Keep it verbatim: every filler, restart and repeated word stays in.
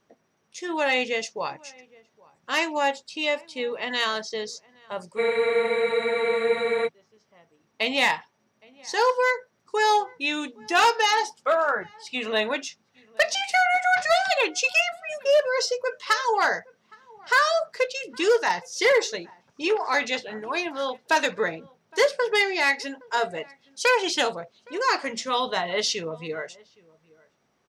to what I just watched. I watched T F two analysis of Grrrr. And yeah, Silver Quill, you dumbass bird, excuse the language, but you turned her into a dragon! She gave you gave her a secret power! How could you do that? Seriously, you are just an annoying little feather brain. This was my reaction of it. Seriously, Silver, you gotta control that issue of yours.